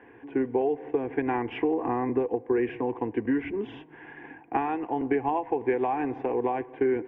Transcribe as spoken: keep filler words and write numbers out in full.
to both uh, financial and uh, operational contributions. And on behalf of the Alliance, I would like to